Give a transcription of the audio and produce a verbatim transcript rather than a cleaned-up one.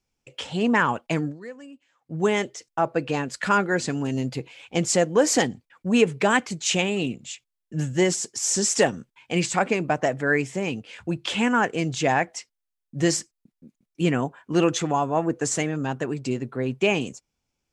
came out and really went up against Congress and went into and said, listen, we have got to change this system. And he's talking about that very thing. We cannot inject this, you know, little Chihuahua with the same amount that we do the Great Danes.